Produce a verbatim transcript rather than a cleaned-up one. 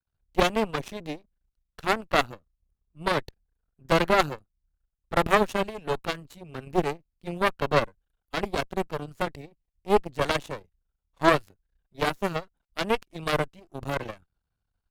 त्याने मशिदी, खानकाह, मठ, दरगाह, प्रभावशाली लोकांची मंदिरे किंवा कबर आणि यात्रेकरूंसाठी एक जलाशय, हौज यासह अनेक इमारती उभारल्या.